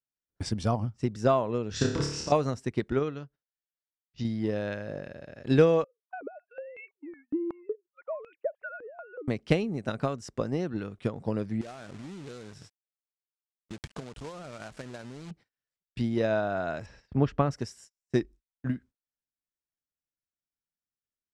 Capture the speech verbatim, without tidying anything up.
C'est bizarre, hein? C'est bizarre, là. Je sais pas ce qui se passe dans cette équipe-là. Là. Puis euh, là... Mais Kane est encore disponible, qu'on qu'on a vu hier. Lui, là, il n'y a plus de contrat à la fin de l'année. Puis euh, moi, je pense que c'est lui.